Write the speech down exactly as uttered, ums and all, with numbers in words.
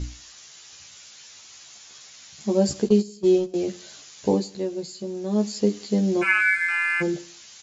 Воскресенье после восемнадцати ноль ноль.